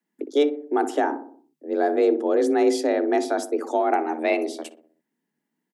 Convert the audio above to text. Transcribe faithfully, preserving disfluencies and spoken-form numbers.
Εκεί ματιά. Δηλαδή μπορείς να είσαι μέσα στη χώρα, να δένεις, ας πούμε,